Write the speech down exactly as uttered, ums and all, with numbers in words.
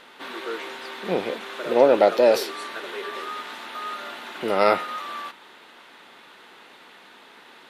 new versions. Mm-hmm. Been wondering about this. Nah.